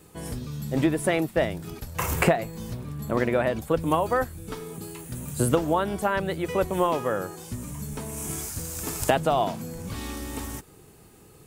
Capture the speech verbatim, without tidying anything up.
and do the same thing. Okay, then we're gonna go ahead and flip them over. This is the one time that you flip them over. That's all.